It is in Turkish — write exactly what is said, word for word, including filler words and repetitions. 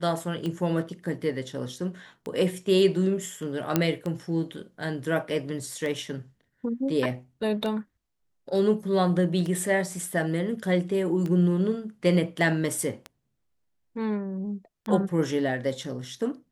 Daha sonra informatik kalitede çalıştım. Bu F D A'yı duymuşsundur. American Food and Drug Administration Hı hı. diye. Duydum. Onun kullandığı bilgisayar sistemlerinin kaliteye uygunluğunun denetlenmesi. Hmm. O An- projelerde çalıştım.